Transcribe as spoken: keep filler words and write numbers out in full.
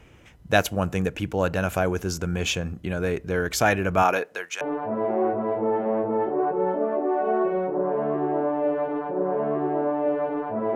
that's one thing that people identify with is the mission. You know, they, they're excited about it. They're just